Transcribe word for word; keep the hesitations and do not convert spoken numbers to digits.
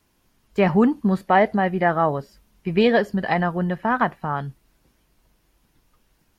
Der Hund muss bald mal wieder raus. Wie wäre es mit einer Runde Fahrradfahren?